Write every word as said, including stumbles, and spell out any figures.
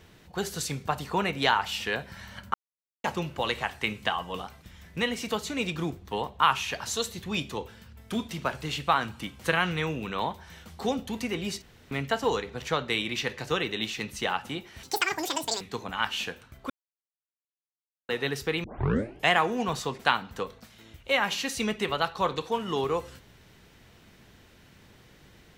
questo simpaticone di Ash ha cambiato un po' le carte in tavola. Nelle situazioni di gruppo Ash ha sostituito tutti i partecipanti tranne uno con tutti degli sperimentatori, perciò dei ricercatori e degli scienziati che stavano conducendo l'esperimento con Ash. Dell'esperimento era uno soltanto e Ash si metteva d'accordo con loro